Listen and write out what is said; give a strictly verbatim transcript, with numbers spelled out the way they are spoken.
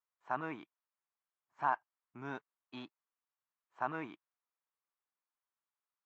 寒い、さ、む、い、寒い。